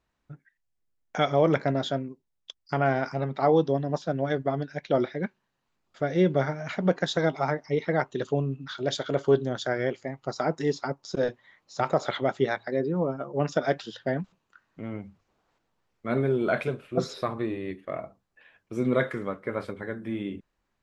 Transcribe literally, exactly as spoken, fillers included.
اقول لك انا عشان انا انا متعود وانا مثلا واقف بعمل اكل ولا حاجه، فايه بحب كده اشغل اي حاجه على التليفون، اخليها شغاله في ودني وانا شغال، فاهم؟ فساعات ايه ساعات ساعات اسرح بقى فيها الحاجه دي و- وانسى الاكل، فاهم؟ امم مع ان الاكل بفلوس بس صاحبي، ف لازم نركز بعد كده عشان الحاجات دي